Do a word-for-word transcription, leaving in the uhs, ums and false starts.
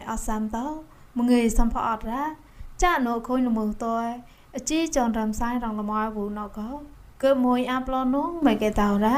ở sam tao một người xăm phọ ra cha nó khôi là một tôi chỉ chọn làm sai rằng là mọi vụ nó có cơ môi áp lo nốt mấy cái tàu ra